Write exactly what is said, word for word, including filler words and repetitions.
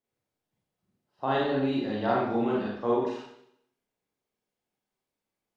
Finally a young woman approached